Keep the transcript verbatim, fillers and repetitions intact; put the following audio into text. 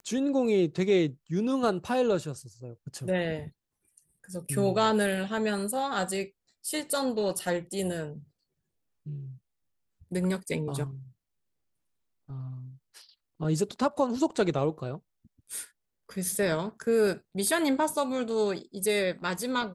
주인공이 되게 유능한 파일럿이었었어요. 그쵸? 네. 그래서 음, 교관을 하면서 아직 실전도 잘 뛰는 음. 능력쟁이죠. 아, 아, 아, 이제 또 탑건 후속작이 나올까요? 글쎄요. 그 미션 임파서블도 이제 마지막